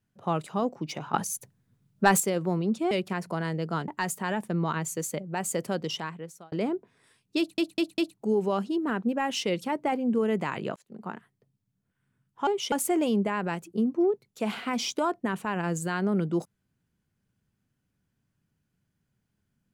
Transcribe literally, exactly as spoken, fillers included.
پارک ها و کوچه هاست. و سومین که شرکت کنندگان از طرف مؤسسه و ستاد شهر سالم یک یک یک یک گواهی مبنی بر شرکت در این دوره دریافت می‌کنند. حاصل این دعوت این بود که هشتاد نفر از زنان و دختران